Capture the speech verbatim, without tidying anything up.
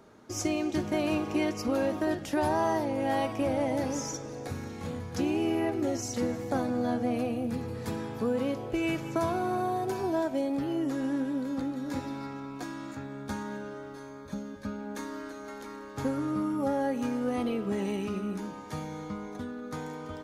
Seem to think it's worth a try, I guess. Dear Mister Fun-Loving, would it be fun loving you? Who are you anyway?